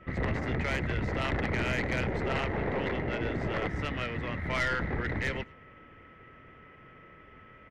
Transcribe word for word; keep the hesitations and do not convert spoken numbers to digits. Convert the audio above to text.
Must have tried to stop the guy, got him stopped and told him that his uh, semi was on fire. We're able